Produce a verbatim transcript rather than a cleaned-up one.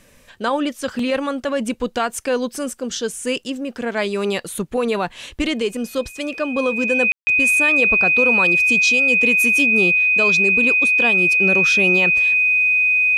На улицах Лермонтова, Депутатская, Луцинском шоссе и в микрорайоне Супонево. Перед этим собственникам было выдано предписание, по которому они в течение тридцати дней должны были устранить нарушения.